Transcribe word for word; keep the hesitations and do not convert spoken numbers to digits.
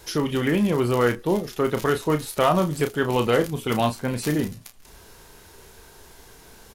Большее удивление вызывает то, что это происходит в странах, где преобладает мусульманское население.